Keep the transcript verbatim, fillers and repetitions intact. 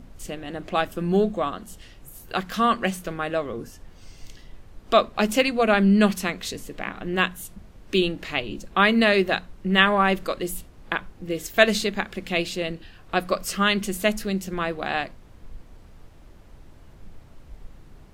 him and apply for more grants. I can't rest on my laurels. But I tell you what I'm not anxious about, and that's being paid. I know that now I've got this uh, this fellowship application, I've got time to settle into my work.